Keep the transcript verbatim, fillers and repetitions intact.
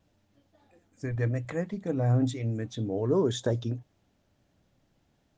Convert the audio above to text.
The Democratic Alliance in Mtshimolo is taking